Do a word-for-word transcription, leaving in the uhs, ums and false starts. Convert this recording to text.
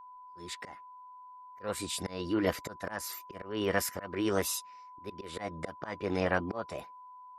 Мышка. Крошечная Юля в тот раз впервые расхрабрилась добежать до папиной работы.